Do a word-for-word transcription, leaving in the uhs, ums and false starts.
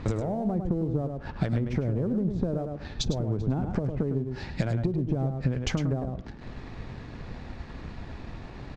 gathered all my tools up, I made sure I had everything set up, so I was not frustrated, and I did the job, and it turned out